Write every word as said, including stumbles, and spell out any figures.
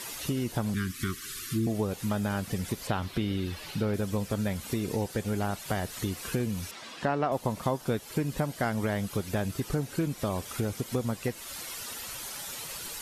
ที่ทำงานกับ YouWord มานานถึงสิบสามปีโดยดำรงตำแหน่ง ซี อี โอ เป็นเวลาแปดปีครึ่งการลาออกของเขาเกิดขึ้นท่ามกลางแรงกดดันที่เพิ่มขึ้นต่อเครือซุปเปอร์มาร์เก็ต